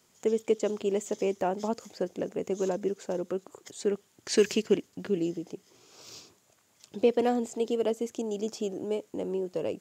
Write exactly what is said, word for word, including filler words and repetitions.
तब इसके चमकीले सफ़ेद दांत बहुत खूबसूरत लग रहे थे। गुलाबी रुखसारों पर सुर, सुर्खी घुली हुई थी। बेपनाह हंसने की वजह से इसकी नीली झील में नमी उतर आई।